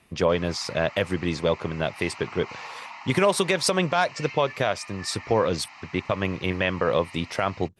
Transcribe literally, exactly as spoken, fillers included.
join us. Uh, everybody's welcome in that Facebook group. You can also give something back to the podcast and support us by becoming a member of the Trampled